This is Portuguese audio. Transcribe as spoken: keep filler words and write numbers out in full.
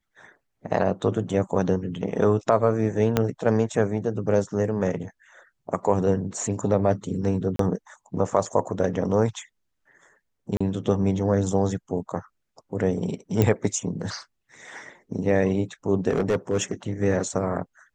Era todo dia acordando. de- Eu tava vivendo literalmente a vida do brasileiro médio. Acordando de cinco da matina, indo dormir. Como eu faço faculdade à noite, indo dormir de umas onze e pouca, por aí, e repetindo. E aí, tipo, de- depois que eu tive essa